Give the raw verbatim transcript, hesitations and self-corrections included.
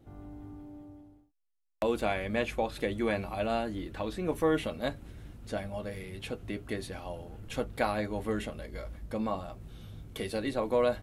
好就係 Matchbox 嘅 U and I 啦，而頭先個 version 咧就係、是、我哋出碟嘅時候出街個 version 嚟嘅。咁啊，其實呢首歌咧